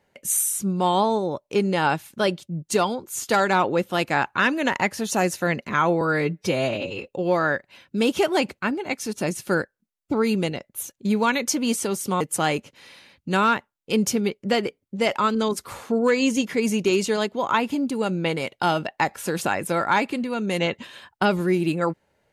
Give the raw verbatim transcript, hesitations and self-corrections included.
small enough. Like, don't start out with like a, I'm going to exercise for an hour a day, or make it like, I'm going to exercise for three minutes. You want it to be so small. It's like not intimate that, that on those crazy, crazy days, you're like, well, I can do a minute of exercise, or I can do a minute of reading, or